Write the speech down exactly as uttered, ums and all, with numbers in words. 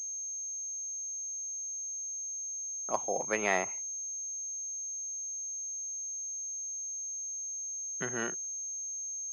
โอ้โฮเป็นไงอือฮึ